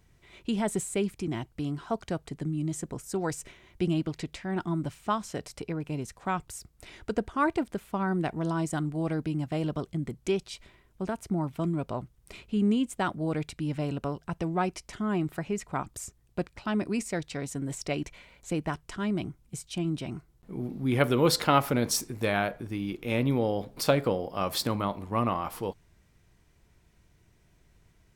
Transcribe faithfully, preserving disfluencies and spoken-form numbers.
He has a safety net being hooked up to the municipal source, being able to turn on the faucet to irrigate his crops. But the part of the farm that relies on water being available in the ditch, well, that's more vulnerable. He needs that water to be available at the right time for his crops. But climate researchers in the state say that timing is changing. We have the most confidence that the annual cycle of snow melt and runoff will